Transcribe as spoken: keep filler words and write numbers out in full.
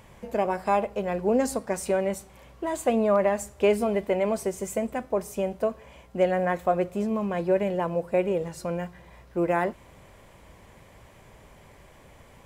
Trabajar en algunas ocasiones las señoras, que es donde tenemos el sesenta por ciento del analfabetismo mayor en la mujer y en la zona rural.